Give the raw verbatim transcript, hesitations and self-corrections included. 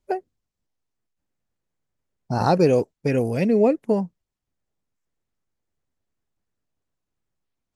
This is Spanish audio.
Ah, pero, pero bueno, igual, pues.